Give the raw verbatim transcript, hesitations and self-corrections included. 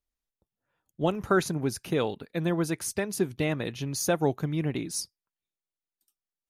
One person was killed, and there was extensive damage in several communities.